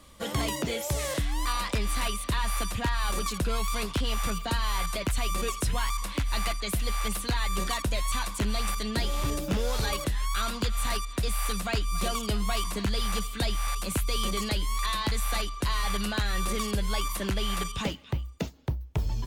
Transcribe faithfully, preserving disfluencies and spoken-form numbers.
But like this, I entice, I supply what your girlfriend can't provide. That tight grip twat, I got that slip and slide. You got that top tonight's the night. More like I'm your type, it's a right, young and right. Delay your flight and stay the night. Out of sight, out of mind. Dim the lights and lay the pipe.